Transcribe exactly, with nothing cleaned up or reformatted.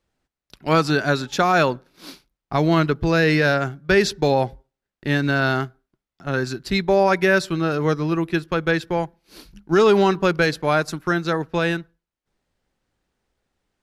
Well, as a, as a child, I wanted to play uh, baseball in, uh, uh, is it T-ball, I guess, when the, where the little kids play baseball? Really wanted to play baseball. I had some friends that were playing.